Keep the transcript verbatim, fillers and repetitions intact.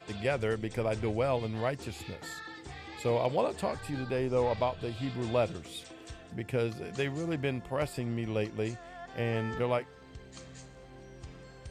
together because I dwell in righteousness. So I want to talk to you today, though, about the Hebrew letters, because they've really been pressing me lately, and they're like